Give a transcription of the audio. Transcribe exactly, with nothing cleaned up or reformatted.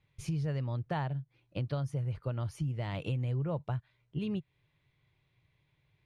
silla de montar, entonces desconocida en Europa, limitaba